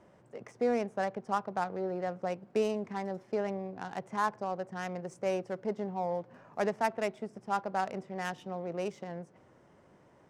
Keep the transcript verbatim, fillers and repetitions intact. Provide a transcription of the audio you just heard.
experience that I could talk about, really, of like being kind of feeling uh, attacked all the time in the States or pigeonholed, or the fact that I choose to talk about international relations.